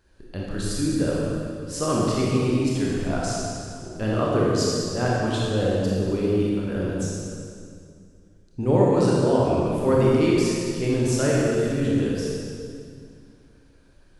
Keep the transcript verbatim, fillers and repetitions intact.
and pursued them, some taking the eastern pass, and others that which led to the way of Emmons. Nor was it long before the apes came in sight of the fugitives.